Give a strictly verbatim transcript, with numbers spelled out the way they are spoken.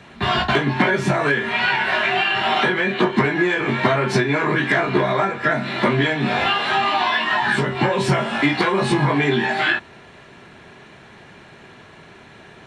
Empresa de evento premier para el señor Ricardo Abarca, también su esposa y toda su familia.